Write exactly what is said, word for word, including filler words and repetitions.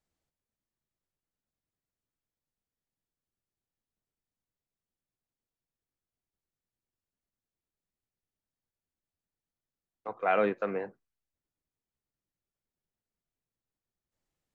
No, claro, yo también.